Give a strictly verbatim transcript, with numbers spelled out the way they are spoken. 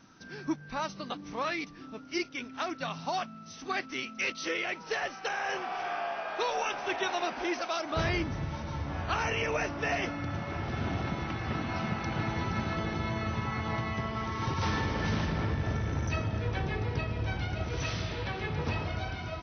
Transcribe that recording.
who passed on the pride of eking out a hot, sweaty, itchy existence! Who wants to give them a piece of our minds? Are you with me?